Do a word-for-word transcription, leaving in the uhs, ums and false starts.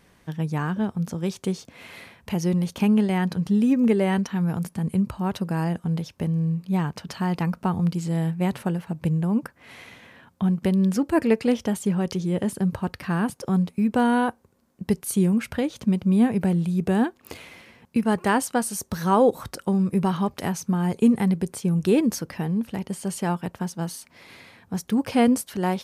Jahre und so richtig persönlich kennengelernt und lieben gelernt haben wir uns dann in Portugal und ich bin ja total dankbar um diese wertvolle Verbindung und bin super glücklich, dass sie heute hier ist im Podcast und über Beziehung spricht mit mir, über Liebe, über das, was es braucht, um überhaupt erstmal in eine Beziehung gehen zu können. Vielleicht ist das ja auch etwas, was, was du kennst, vielleicht